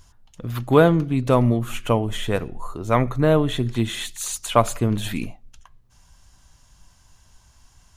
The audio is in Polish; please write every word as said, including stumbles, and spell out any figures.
"W głębi domu wszczął się ruch, zamknęły się gdzieś z trzaskiem drzwi."